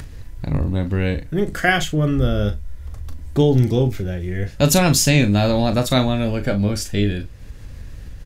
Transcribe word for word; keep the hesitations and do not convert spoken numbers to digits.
I don't remember it. I think Crash won the Golden Globe for that year. That's what I'm saying. I don't want, that's why I wanted to look up most hated.